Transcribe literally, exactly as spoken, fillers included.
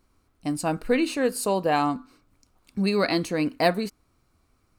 And so I'm pretty sure it's sold out. We were entering every